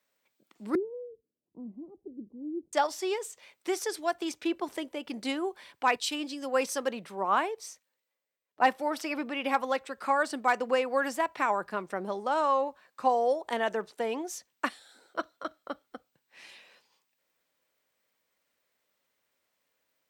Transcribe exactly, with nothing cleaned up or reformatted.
Really? A half a degree Celsius? This is what these people think they can do by changing the way somebody drives? By forcing everybody to have electric cars? And by the way, where does that power come from? Hello? Coal and other things?